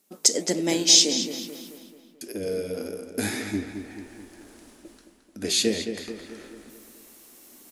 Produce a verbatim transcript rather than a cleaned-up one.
dimension. Uh, the Sheikh